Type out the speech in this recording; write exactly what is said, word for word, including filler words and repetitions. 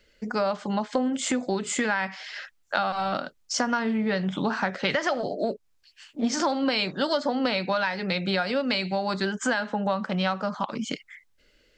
那个什么风区、湖区来，呃，相当于远足还可以。但是我我你是从美，如果从美国来就没必要，因为美国我觉得自然风光肯定要更好一些。